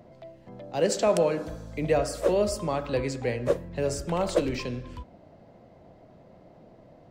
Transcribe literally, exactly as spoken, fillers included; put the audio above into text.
Arista Vault, India's first smart luggage brand, has a smart solution